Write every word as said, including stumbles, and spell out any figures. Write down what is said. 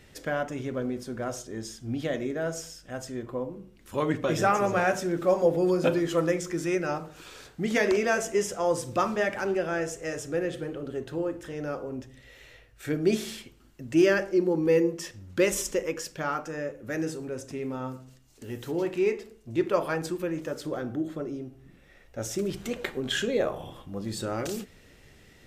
Experte hier bei mir zu Gast ist Michael Ehlers. Herzlich willkommen. Ich freue mich bei dir. Ich sage nochmal herzlich willkommen, obwohl wir uns natürlich schon längst gesehen haben. Michael Ehlers ist aus Bamberg angereist. Er ist Management- und Rhetoriktrainer und für mich der im Moment beste Experte, wenn es um das Thema Rhetorik geht. Gibt auch rein zufällig dazu ein Buch von ihm, das ziemlich dick und schwer auch, muss ich sagen.